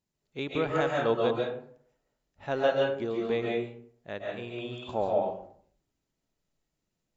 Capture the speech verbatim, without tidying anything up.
Abraham Logan, Helen Gilbey, and Amy Khor.